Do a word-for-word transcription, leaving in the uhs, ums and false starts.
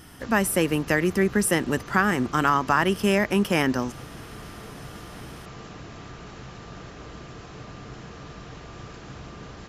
By saving thirty-three percent with Prime on all body care and candles.